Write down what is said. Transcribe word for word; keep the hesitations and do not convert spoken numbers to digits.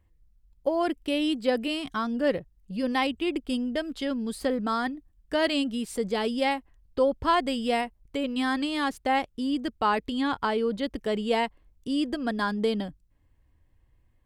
होर केई जगहें आंह्गर यूनाइटेड किंगडम च मुसलमान घरें गी सजाइयै, तोह्फा देइयै ते ञ्याणें आस्तै ईद पार्टियां आयोजत करियै ईद मनांदे न।